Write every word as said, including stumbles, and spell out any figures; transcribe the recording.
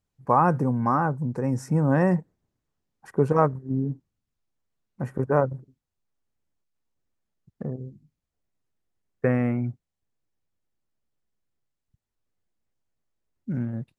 Padre, um mago, um trem assim, não é? Acho que eu já vi. Acho que eu já vi. É, tem. Hum.